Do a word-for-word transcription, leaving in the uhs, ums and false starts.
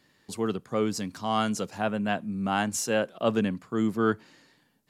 What are the pros and cons of having that mindset of an improver?